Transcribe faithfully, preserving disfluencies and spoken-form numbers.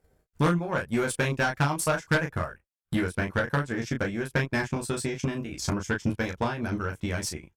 Learn more at usbank.com slash credit card. U S Bank credit cards are issued by U S Bank National Association N D. Some restrictions may apply. Member F D I C.